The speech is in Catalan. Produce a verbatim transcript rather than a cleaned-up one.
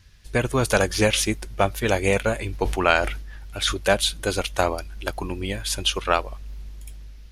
Pèrdues de l'exèrcit van fer la guerra impopular, els soldats desertaven, l'economia s'ensorrava.